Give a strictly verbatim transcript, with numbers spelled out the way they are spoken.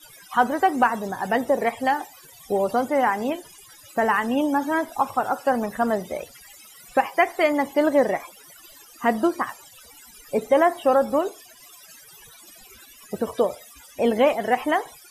حضرتك بعد ما قبلت الرحله ووصلت للعميل، فالعميل مثلا اتاخر اكتر من خمس دقايق فاحتجت انك تلغي الرحله، هتدوس على الثلاث شرط دول وتختار الغاء الرحله